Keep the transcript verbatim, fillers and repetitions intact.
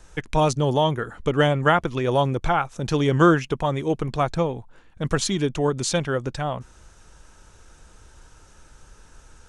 Dick paused no longer, but ran rapidly along the path until he emerged upon the open plateau and proceeded toward the center of the town.